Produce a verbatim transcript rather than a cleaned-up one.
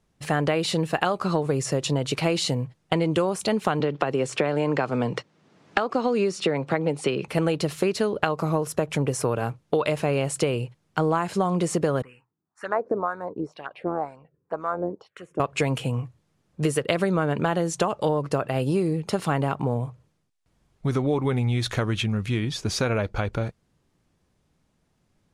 Foundation for Alcohol Research and Education, and endorsed and funded by the Australian Government. Alcohol use during pregnancy can lead to fetal alcohol spectrum disorder, or F A S D, a lifelong disability. So make the moment you start trying the moment to stop drinking. Visit every moment matters dot org dot a u to find out more. With award-winning news coverage and reviews, the Saturday paper